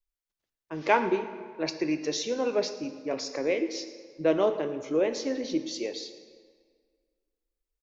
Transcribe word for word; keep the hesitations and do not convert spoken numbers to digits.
En canvi, l'estilització en el vestit i els cabells denoten influències egípcies.